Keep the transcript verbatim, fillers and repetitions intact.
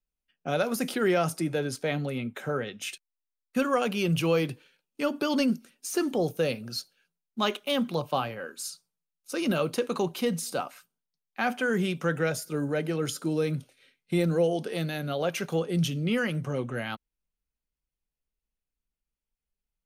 Uh, that was a curiosity that his family encouraged. Kutaragi enjoyed, you know, building simple things like amplifiers. So, you know, typical kid stuff. After he progressed through regular schooling, he enrolled in an electrical engineering program.